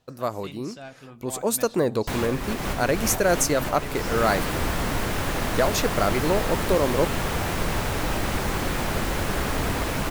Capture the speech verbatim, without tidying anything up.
dva hodín, plus ostatné dokumenty a registrácia v appke Arrive. Ďalšie pravidlo, o ktorom rok